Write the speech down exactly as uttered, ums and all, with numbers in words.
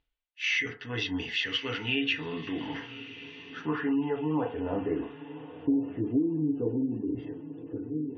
Черт возьми, все сложнее, чем он думал. Слушай меня внимательно, Андрей. Ты ничего никого не бойся.